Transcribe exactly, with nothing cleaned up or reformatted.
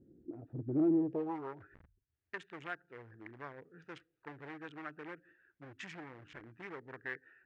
afortunadamente estos actos de Bilbao, estas conferencias van a tener muchísimo sentido, porque